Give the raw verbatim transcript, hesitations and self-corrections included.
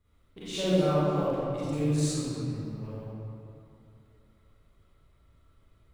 It shows how God is doing something in the world.